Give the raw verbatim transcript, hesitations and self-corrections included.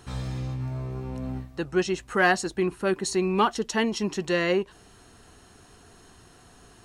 The British press has been focusing much attention today